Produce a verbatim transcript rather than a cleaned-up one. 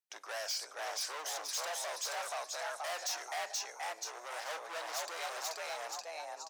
to grasp the grass. Throw some stuff out there at you, at you, and we're going to help you understand.